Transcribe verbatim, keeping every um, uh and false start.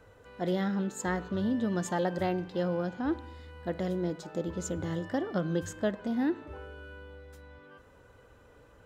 और यहाँ हम साथ में ही जो मसाला ग्राइंड किया हुआ था कटहल में अच्छी तरीके से डालकर और मिक्स करते हैं।